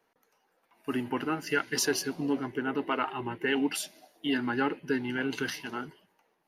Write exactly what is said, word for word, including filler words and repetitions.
Por importancia, es el segundo campeonato para amateurs y el mayor de nivel regional.